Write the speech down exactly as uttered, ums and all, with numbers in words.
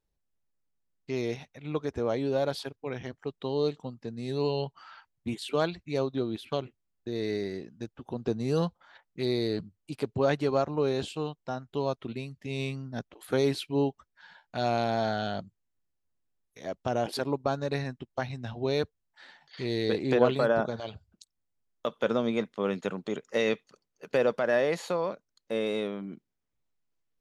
que es lo que te va a ayudar a hacer, por ejemplo, todo el contenido visual y audiovisual de, de tu contenido, eh, y que puedas llevarlo eso tanto a tu LinkedIn, a tu Facebook, a- a- para hacer los banners en tus páginas web, eh, Pe- Pero igual en tu para, canal. oh, perdón Miguel por interrumpir. Eh, p- pero para eso, eh,